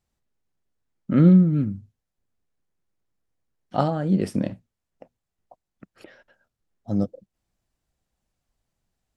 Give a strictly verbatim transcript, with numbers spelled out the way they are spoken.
うん。ああ、いいですね。あの、